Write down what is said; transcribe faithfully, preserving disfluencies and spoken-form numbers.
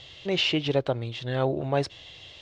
mexer diretamente, né? O mais